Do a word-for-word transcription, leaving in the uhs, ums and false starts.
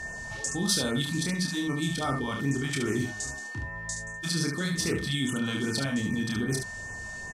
Also, you can change the name of each artboard individually. This is a great tip to use when Lego designing in Adobe Illustrator.